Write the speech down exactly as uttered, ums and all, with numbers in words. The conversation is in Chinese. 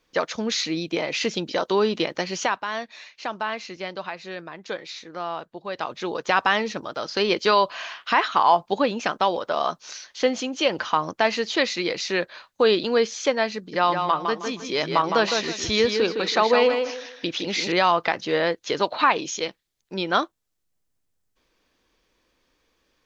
比较充实一点，事情比较多一点，但是下班上班时间都还是蛮准时的，不会导致我加班什么的，所以也就还好，不会影响到我的身心健康。但是确实也是会，因为现在是比较忙的季节，忙的时期，所以会稍微比平时要感觉节奏快一些。你呢？